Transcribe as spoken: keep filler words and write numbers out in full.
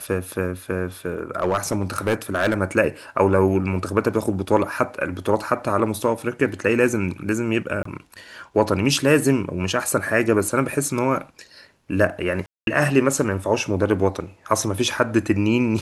في في في, في او احسن منتخبات في العالم هتلاقي، او لو المنتخبات اللي بتاخد بطوله حتى البطولات حتى على مستوى افريقيا بتلاقي لازم لازم يبقى وطني. مش لازم ومش احسن حاجه، بس انا بحس ان هو لا يعني الاهلي مثلا ما ينفعوش مدرب وطني اصلا، ما فيش حد تنين